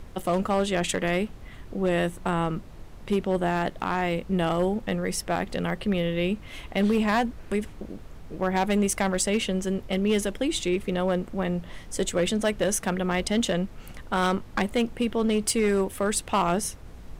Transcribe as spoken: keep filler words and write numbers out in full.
phone calls yesterday with um, people that I know and respect in our community, and we had we've we're having these conversations, and, and me as a police chief, you know, when when situations like this come to my attention, um, I think people need to first pause